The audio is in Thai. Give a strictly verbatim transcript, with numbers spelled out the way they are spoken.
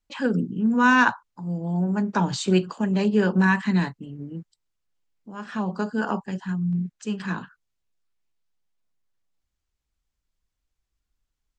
ถึงว่าอ๋อมันต่อชีวิตคนได้เยอะมากขนาดนี้ว่าเขาก็คือเอาไปทำจริงค่ะ